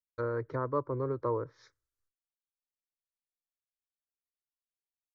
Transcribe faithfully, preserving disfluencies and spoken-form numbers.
euh, Kaaba pendant le tawaf.